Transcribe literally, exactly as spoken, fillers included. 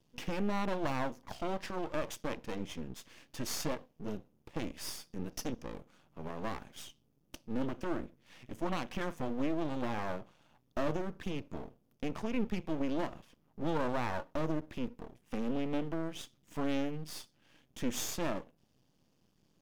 cannot allow cultural expectations to set the pace and the tempo of our lives. Number three, if we're not careful, we will allow other people, including people we love, we'll allow other people, family members, friends, to set